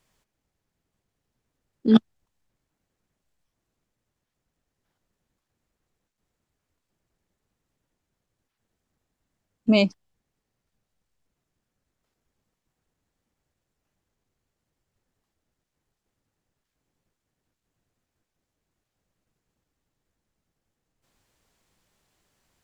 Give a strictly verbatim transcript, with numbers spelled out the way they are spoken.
مم. ماشي.